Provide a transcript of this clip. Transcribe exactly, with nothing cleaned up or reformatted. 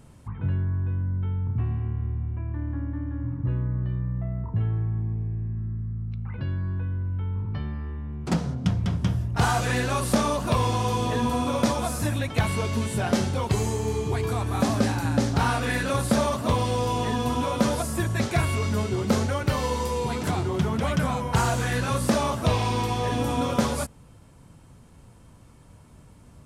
Abre los ojos, el mundo no va a hacerle caso a tus antojos. Wake up ahora. Abre los ojos, el mundo no va a hacerte caso. No, no, no, no, no. Wake up, no, no, no, no. Abre los ojos, el mundo no va a